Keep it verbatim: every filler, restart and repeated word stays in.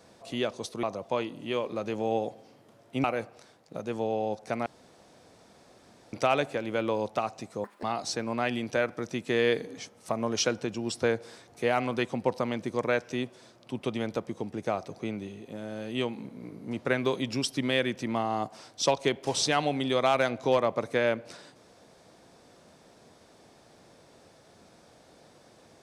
Chi ha costruito, poi io la devo indare, la devo canalizzare che a livello tattico, ma se non hai gli interpreti che fanno le scelte giuste, che hanno dei comportamenti corretti, tutto diventa più complicato. Quindi eh, io mi prendo i giusti meriti, ma so che possiamo migliorare ancora, perché